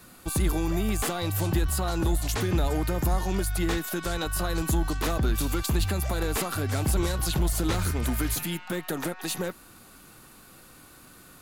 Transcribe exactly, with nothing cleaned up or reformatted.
Muss Ironie sein von dir zahnlosen Spinner? Oder warum ist die Hälfte deiner Zeilen so gebrabbelt? Du wirkst nicht ganz bei der Sache, ganz im Ernst, ich musste lachen. Du willst Feedback, dann rap nicht mehr.